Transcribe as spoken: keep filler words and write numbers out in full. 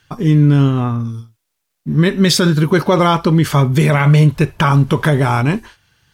in uh, messa dentro quel quadrato mi fa veramente tanto cagare.